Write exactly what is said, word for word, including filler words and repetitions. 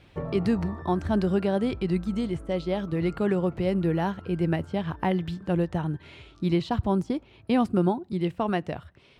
est debout, en train de regarder et de guider les stagiaires de l'école européenne de l'art et des matières à Albi, dans le Tarn. Il est charpentier et en ce moment, il est formateur.